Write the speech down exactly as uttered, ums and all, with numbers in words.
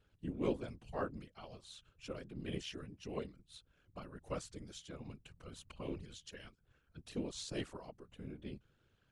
You will then pardon me, Alice, should I diminish your enjoyments by requesting this gentleman to postpone his chant until a safer opportunity.